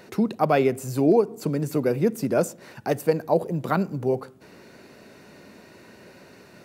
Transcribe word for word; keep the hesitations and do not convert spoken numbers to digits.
tut aber jetzt so, zumindest suggeriert sie das, als wenn auch in Brandenburg